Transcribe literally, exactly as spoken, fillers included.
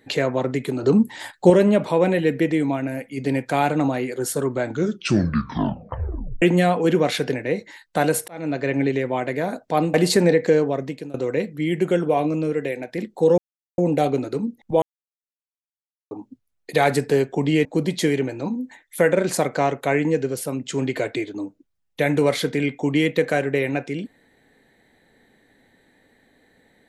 സംഖ്യ വർദ്ധിക്കുന്നതും കുറഞ്ഞ ഭവന ലഭ്യതയുമാണ് ഇതിന് കാരണമായി റിസർവ് ബാങ്ക് ചൂണ്ടിക്കാട്ടുന്നു. കഴിഞ്ഞ ഒരു വർഷത്തിനിടെ തലസ്ഥാന നഗരങ്ങളിലെ വാടക പലിശ നിരക്ക് വർദ്ധിക്കുന്നതോടെ വീടുകൾ വാങ്ങുന്നവരുടെ എണ്ണത്തിൽ കുറവുണ്ടാകുന്നതും രാജ്യത്ത് കുടിയെ കുതിച്ചുയരുമെന്നും ഫെഡറൽ സർക്കാർ കഴിഞ്ഞ ദിവസം ചൂണ്ടിക്കാട്ടിയിരുന്നു. രണ്ടു വർഷത്തിൽ കുടിയേറ്റക്കാരുടെ എണ്ണത്തിൽ